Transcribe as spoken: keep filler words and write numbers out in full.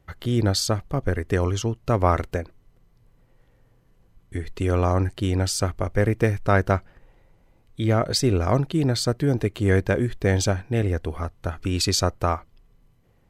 Kiinassa paperiteollisuutta varten. Yhtiöllä on Kiinassa paperitehtaita ja sillä on Kiinassa työntekijöitä yhteensä neljätuhatta viisisataa.